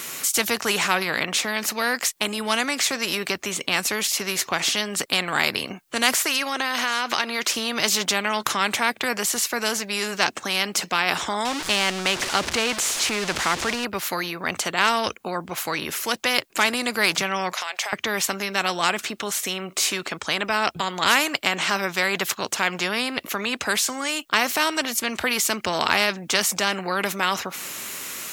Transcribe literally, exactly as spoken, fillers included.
It's typically how your insurance works, and you want to make sure that you get these answers to these questions in writing. The next that you want to have on your team is a general contractor. This is for those of you that plan to buy a home and make updates to the property before you rent it out or before you flip it. Finding a great general contractor is something that a lot of people seem to complain about online and have a very difficult time doing. For me personally, I have found that it's been pretty simple. I have just done word of mouth referrals